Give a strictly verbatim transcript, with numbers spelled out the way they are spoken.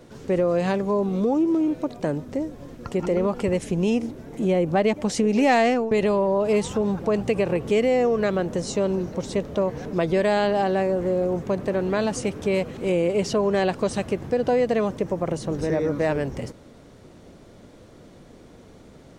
Pero es algo muy, muy importante que tenemos que definir y hay varias posibilidades, pero es un puente que requiere una mantención, por cierto, mayor a la de un puente normal, así es que eh, eso es una de las cosas que... Pero todavía tenemos tiempo para resolver sí, apropiadamente. Sí.